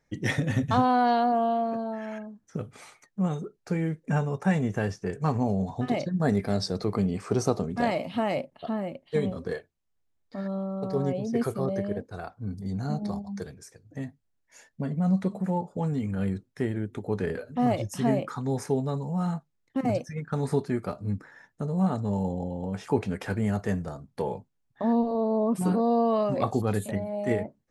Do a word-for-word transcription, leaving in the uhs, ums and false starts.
ああ、そう。まあ、という、あの、タイに対して、まあもう、本当はい、チェンマイに関しては特にふるさとみたいな、はい、はい、はい、強いはい。ので、どうああ、にかしていいです関わってくれね。たら、うん、いいなとは思っうん、てるんですけどね。まあ、今のところ本人が言っているところで、まあ、はい、実現はい、可能そうなのは、まあ、はい。実現可能そうというか、うん、なのは、あの、飛行機のキャビンアテンダントおー、すがごい。憧れていて、ね